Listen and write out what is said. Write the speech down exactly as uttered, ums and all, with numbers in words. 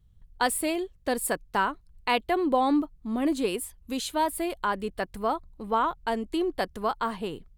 असेल तर सत्ता, ॲटम बॉम्ब म्हणजेच विश्वाचे आदितत्व वा अंतिमतत्व आहे.